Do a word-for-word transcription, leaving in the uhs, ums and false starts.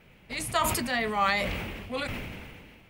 Do stuff today, right? Well, look.